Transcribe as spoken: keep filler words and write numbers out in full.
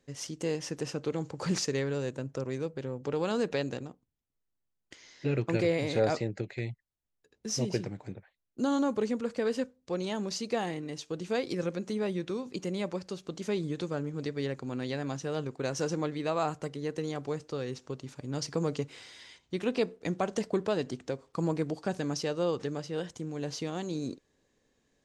eh, sí te, se te satura un poco el cerebro de tanto ruido, pero, pero bueno, depende, ¿no? Claro, claro. O Aunque, sea, ah, siento que... No, sí, sí. cuéntame, cuéntame. No, no, no, por ejemplo, es que a veces ponía música en Spotify y de repente iba a YouTube y tenía puesto Spotify y YouTube al mismo tiempo y era como, no, ya demasiada locura. O sea, se me olvidaba hasta que ya tenía puesto Spotify, ¿no? Así como que yo creo que en parte es culpa de TikTok, como que buscas demasiado, demasiada estimulación y,